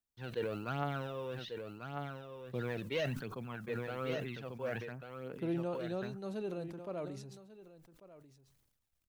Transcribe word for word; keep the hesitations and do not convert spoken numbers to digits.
de los lados, de los lados, pero el viento, como el viento hizo fuerza. Pero y no, y no, no se le reventó el parabrisas. No se le reventó el parabrisas.